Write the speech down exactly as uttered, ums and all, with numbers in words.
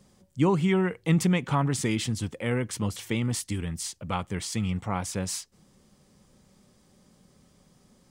You'll hear intimate conversations with Eric's most famous students about their singing process.